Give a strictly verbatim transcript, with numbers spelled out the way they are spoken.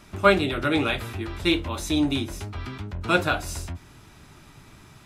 Point in your driving life you've played or seen these. Hertas,